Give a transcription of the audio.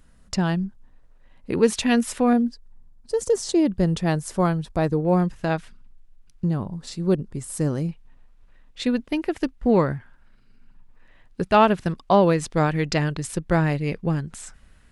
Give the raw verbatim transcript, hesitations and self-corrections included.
time, it was transformed just as she had been transformed by the warmth of... No, she wouldn't be silly. She would think of the poor. The thought of them always brought her down to sobriety at once.